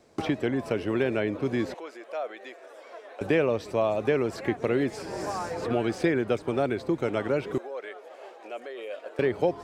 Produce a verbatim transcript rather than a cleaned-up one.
Učiteljica življenja in tudi skozi ta vidik delavstva, delavskih pravic smo veseli, da smo danes tukaj na Graški gori na meji treh občin.